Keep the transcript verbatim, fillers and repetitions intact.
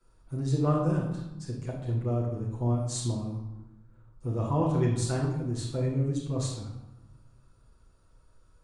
"And is it like that?" said Captain Blood with a quiet smile, though the heart of him sank at this failure of his bluster.